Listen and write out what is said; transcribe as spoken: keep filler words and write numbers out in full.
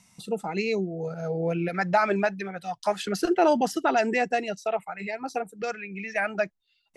مصروف عليه والدعم المادي ما بيتوقفش. بس انت لو بصيت على انديه تانية اتصرف عليه، يعني مثلا في الدوري الانجليزي عندك